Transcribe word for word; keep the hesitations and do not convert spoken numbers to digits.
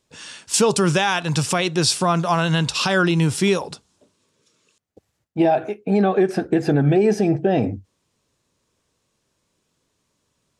filter that and to fight this front on an entirely new field. Yeah, you know, it's a, it's an amazing thing.